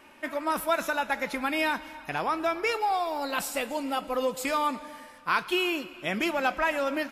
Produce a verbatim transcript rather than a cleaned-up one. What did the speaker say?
Con más fuerza la Takechimanía, grabando en vivo la segunda producción aquí en vivo en la playa dos mil